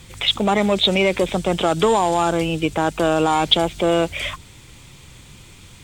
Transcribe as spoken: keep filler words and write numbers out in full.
Și cu mare mulțumire că sunt pentru a doua oară invitată la această